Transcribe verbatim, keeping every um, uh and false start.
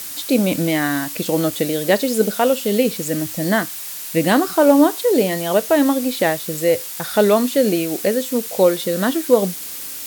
הרגשתי מהכישרונות שלי, הרגשתי שזה בכלל לא שלי, שזה מתנה. וגם החלומות שלי, אני הרבה פעמים מרגישה שזה, החלום שלי הוא איזשהו קול של משהו שהוא